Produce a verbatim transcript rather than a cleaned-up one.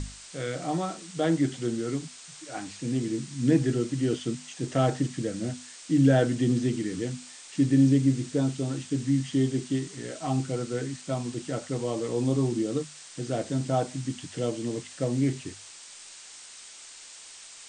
Eee, ama ben götüremiyorum. Yani, işte, ne bileyim, nedir o biliyorsun, işte, tatil planı, illa bir denize girelim. İşte, denize girdikten sonra, işte, büyük şehirdeki, eee, Ankara'da, İstanbul'daki akrabalar, onlara uğrayalım. E, zaten tatil bitti. Trabzon'a vakit kalmıyor ki.